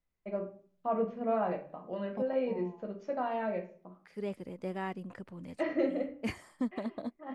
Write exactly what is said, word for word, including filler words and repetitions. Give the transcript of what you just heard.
이거 바로 들어야겠다. 오늘 어, 어. 플레이리스트로 추가해야겠어. 그래, 그래. 내가 링크 보내줄게.